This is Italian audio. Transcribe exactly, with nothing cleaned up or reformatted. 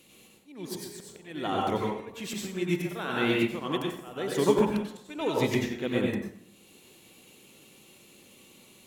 E nell'altro, ci sono i mediterranei che sono a metà strada e sono più pelosi tipicamente.